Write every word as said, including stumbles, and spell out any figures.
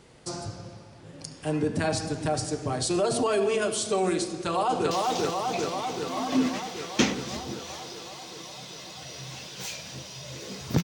and the test to testify. So that's why we have stories to tell others. others, others, others, others, others.